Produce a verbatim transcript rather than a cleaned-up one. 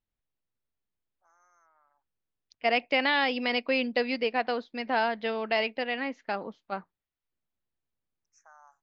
Correct है ना? ये मैंने कोई इंटरव्यू देखा था, उसमें था जो डायरेक्टर है ना इसका, उसका। अच्छा।